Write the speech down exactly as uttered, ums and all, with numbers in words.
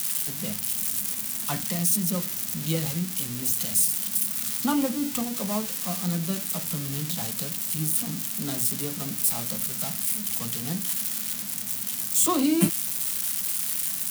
Okay, a test is of we are having English test. Now let me talk about uh, another a prominent writer. He is from Nigeria, from South Africa continent. So he